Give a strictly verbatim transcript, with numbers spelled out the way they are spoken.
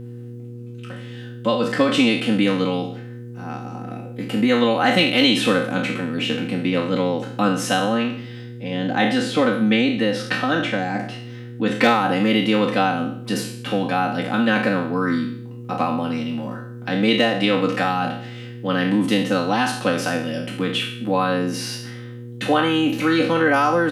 But with coaching, it can be a little, uh, it can be a little, I think any sort of entrepreneurship, it can be a little unsettling. And I just sort of made this contract with God. I made a deal with God. I just told God, like, I'm not going to worry about money anymore. I made that deal with God when I moved into the last place I lived, which was twenty-three hundred dollars